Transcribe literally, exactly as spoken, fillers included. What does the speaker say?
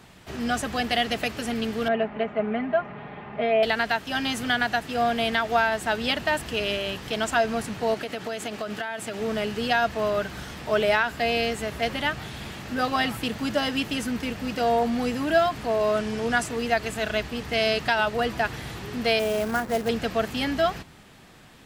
No se pueden tener defectos en ninguno de los tres segmentos. Eh, la natación es una natación en aguas abiertas que, que no sabemos un poco qué te puedes encontrar según el día por oleajes, etcétera. Luego el circuito de bici es un circuito muy duro con una subida que se repite cada vuelta de más del veinte por ciento.